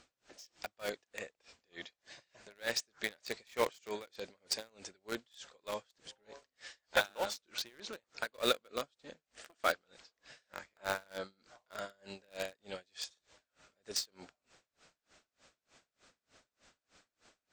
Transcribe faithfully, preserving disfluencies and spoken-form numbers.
That's about it, dude. The rest have been, I took a short stroll outside my hotel into the woods, got lost, it was great. Got uh, lost? Seriously? I got a little bit lost, yeah, for five minutes. Okay. Um, and, uh, you know, I just, I did some